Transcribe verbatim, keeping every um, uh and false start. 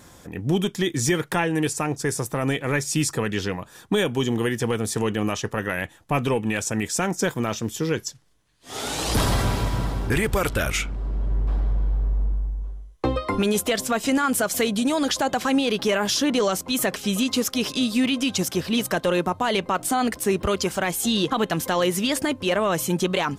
Будут ли зеркальными санкции со стороны российского режима? Мы будем говорить об этом сегодня в нашей программе. Подробнее о самих санкциях в нашем сюжете. Репортаж. Министерство финансов Соединенных Штатов Америки расширило список физических и юридических лиц, которые попали под санкции против России. Об этом стало известно первого сентября.